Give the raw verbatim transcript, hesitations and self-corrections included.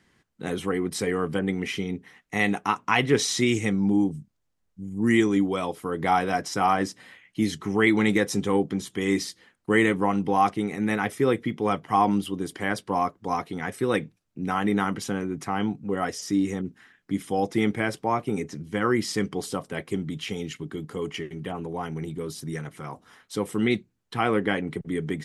as Ray would say, or a vending machine. And I, I just see him move really well for a guy that size. He's great when he gets into open space, great at run blocking. And then I feel like people have problems with his pass block blocking. I feel like ninety-nine percent of the time where I see him be faulty in pass blocking, it's very simple stuff that can be changed with good coaching down the line when he goes to the N F L. So for me, Tyler Guyton could be a big